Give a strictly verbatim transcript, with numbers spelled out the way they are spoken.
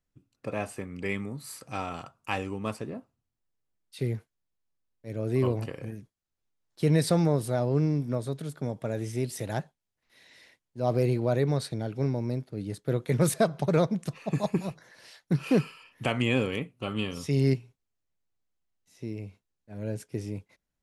¿Trascendemos a algo más allá? Sí, pero Ok. digo, eh, ¿quiénes somos aún nosotros como para decir será? Lo averiguaremos en algún momento y espero que no sea pronto. Da miedo, ¿eh? Da miedo. Sí, sí, la verdad es que sí.